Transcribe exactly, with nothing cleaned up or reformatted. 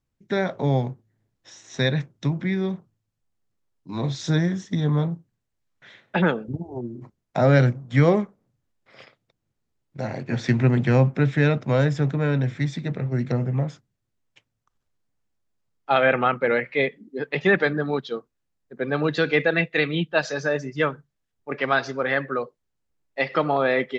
o ser estúpido. No sé si llamar. Uh, A ver, yo, nah, yo simplemente, yo prefiero tomar una decisión que me beneficie y que perjudique a los demás. A ver, man, pero es que, es que depende mucho. Depende mucho de qué tan extremista sea esa decisión. Porque, man, si por ejemplo es como de que